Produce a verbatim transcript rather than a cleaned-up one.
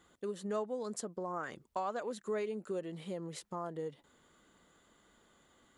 It was noble and sublime. All that was great and good in him responded.